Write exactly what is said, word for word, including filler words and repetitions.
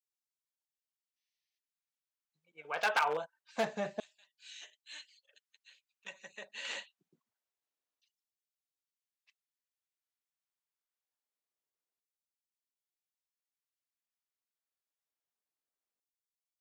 Cái gì, quả táo tàu à?